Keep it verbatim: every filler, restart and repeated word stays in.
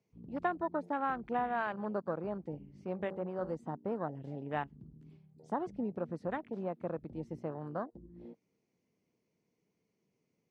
Yo tampoco estaba anclada al mundo corriente, siempre he tenido desapego a la realidad. ¿Sabes que mi profesora quería que repitiese segundo?